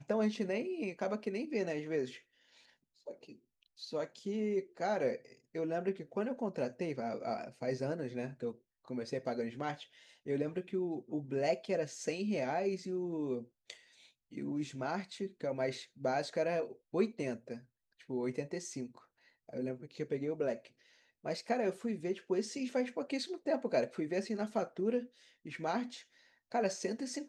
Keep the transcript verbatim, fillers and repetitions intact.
Então a gente nem acaba que nem vê, né, às vezes. Só que, só que, cara, eu lembro que quando eu contratei, a- a- faz anos, né, que eu comecei pagando Smart, eu lembro que o, o Black era cem reais e o, e o Smart, que é o mais básico, era oitenta, tipo, oitenta e cinco. Aí eu lembro que eu peguei o Black. Mas, cara, eu fui ver, tipo, esse faz pouquíssimo tempo, cara. Fui ver assim na fatura, Smart, cara, cento e cinquenta